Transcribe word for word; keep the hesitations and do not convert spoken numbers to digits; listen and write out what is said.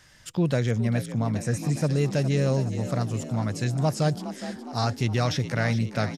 takže v Nemecku máme cez tridsať lietadiel, vo Francúzsku máme cez dvadsať a tie ďalšie krajiny tak